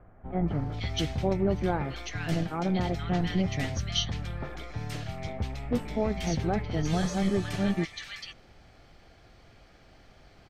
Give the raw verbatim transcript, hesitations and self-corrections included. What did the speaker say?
Engine, with four-wheel drive, and an automatic transmission. This Ford has less than one hundred twenty